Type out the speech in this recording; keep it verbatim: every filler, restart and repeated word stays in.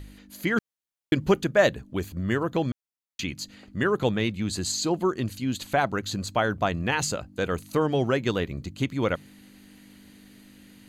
Fear has been put to bed with Miracle Made sheets. Miracle Made uses silver-infused fabrics inspired by NASA that are thermoregulating to keep you at a